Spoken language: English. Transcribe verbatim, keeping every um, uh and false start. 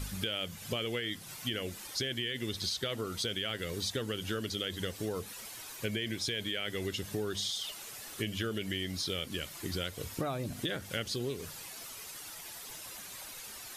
Uh, by the way, you know, San Diego was discovered, San Diego was discovered by the Germans in nineteen oh four and named it San Diego, which, of course, in German means, uh, yeah, exactly. Well, you know. Yeah, absolutely.